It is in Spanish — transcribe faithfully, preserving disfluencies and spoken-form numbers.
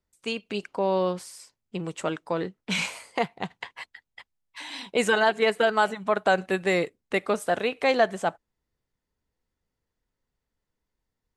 típicos y mucho alcohol. Y son las fiestas más importantes de, de Costa Rica y las de